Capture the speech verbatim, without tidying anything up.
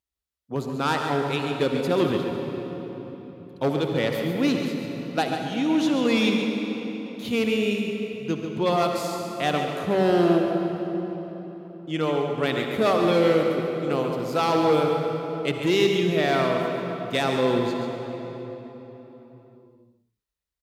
was not on A E W television over the past few weeks. Like, usually Kenny, the Bucks, Adam Cole, you know, Brandon Cutler, you know, Tozawa, and then you have Gallows